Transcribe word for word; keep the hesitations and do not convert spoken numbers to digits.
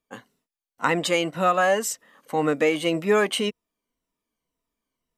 I'm Jane Perlez, former Beijing bureau chief.